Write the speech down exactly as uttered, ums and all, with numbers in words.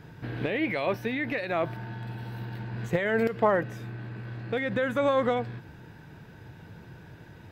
There you go. See, you're getting up. Tearing it apart. Look at, there's the logo.